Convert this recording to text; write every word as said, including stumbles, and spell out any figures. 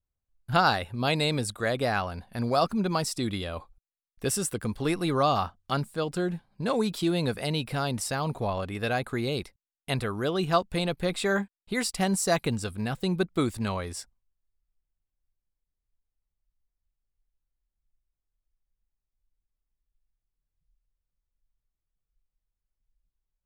Hi, my name is Greg Allen, and welcome to my studio. This is the completely raw, unfiltered, no EQing of any kind sound quality that I create. And to really help paint a picture, here's ten seconds of nothing but booth noise.